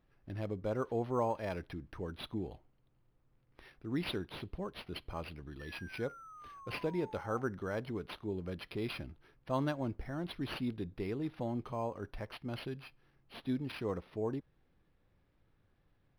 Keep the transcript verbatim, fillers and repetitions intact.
and have a better overall attitude toward school. The research supports this positive relationship. A study at the Harvard Graduate School of Education found that when parents received a daily phone call or text message, students showed a forty